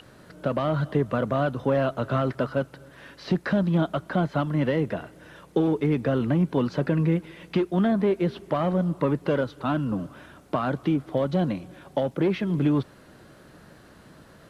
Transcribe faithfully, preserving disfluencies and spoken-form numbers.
तबाह ते बर्बाद होया अकाल तखत सिखां दीआं अखां सामने रहेगा। ਉਹ ਇਹ ਗੱਲ नहीं भुल सकणगे कि उन्हां दे इस पावन पवित्र स्थान नूं भारती फौजां ने ऑपरेशन ब्लू